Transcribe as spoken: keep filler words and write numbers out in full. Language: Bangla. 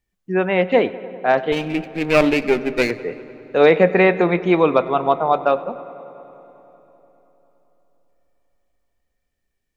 সিজনে এসেই আহ, সে ইংলিশ প্রিমিয়ার লিগ জিতে গেছে। তো এক্ষেত্রে তুমি কি বলবা, তোমার মতামত দাও তো।